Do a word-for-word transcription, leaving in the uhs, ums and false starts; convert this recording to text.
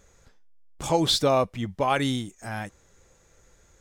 post up, your body uh,